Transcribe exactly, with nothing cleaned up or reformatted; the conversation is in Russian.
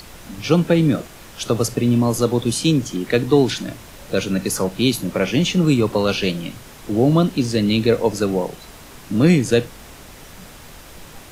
Джон поймет, что воспринимал заботу Синтии как должное, даже написал песню про женщин в ее положении «Woman is the nigger of the world». Мы за...